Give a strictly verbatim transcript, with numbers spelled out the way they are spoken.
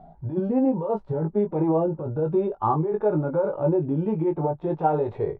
દિલ્હીની બસ ઝડપી પરિવહન પદ્ધતિ આંબેડકર નગર અને દિલ્હી ગેટ વચ્ચે ચાલે છે.